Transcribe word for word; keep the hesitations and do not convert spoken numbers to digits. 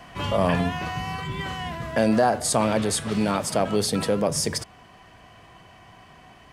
Um, and that song I just would not stop listening to about six